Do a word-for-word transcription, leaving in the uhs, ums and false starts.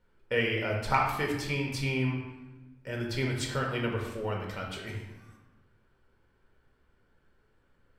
a, a top fifteen team and the team that's currently number four in the country.